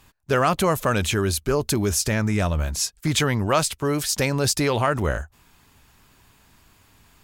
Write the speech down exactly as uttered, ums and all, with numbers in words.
Their outdoor furniture is built to withstand the elements, featuring rust-proof stainless steel hardware.